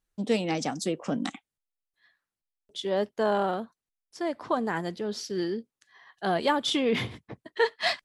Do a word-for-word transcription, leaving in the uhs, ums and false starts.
对你来讲最困难？我觉得最困难的就是呃要去